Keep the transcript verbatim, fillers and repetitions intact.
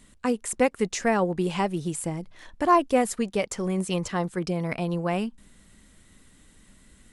"I expect the trail will be heavy," he said, "but I guess we'd get to Lindsay in time for dinner anyway."